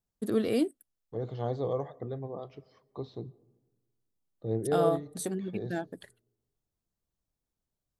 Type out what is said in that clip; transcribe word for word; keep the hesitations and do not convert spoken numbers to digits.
بتقول ايه؟ ولكن عشان عايز ابقى اروح اكلمها بقى نشوف القصة دي. طيب ايه اه، ده رأيك شيء مهم في جدا على اسم فكرة.